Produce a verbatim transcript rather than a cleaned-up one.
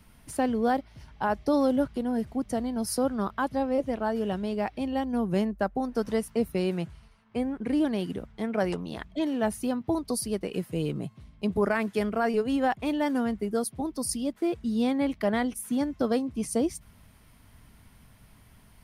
saludar a todos los que nos escuchan en Osorno a través de Radio La Mega en la noventa punto tres F M, en Río Negro en Radio Mía en la cien punto siete F M, en Purranque en Radio Viva en la noventa y dos punto siete y en el canal ciento veintiséis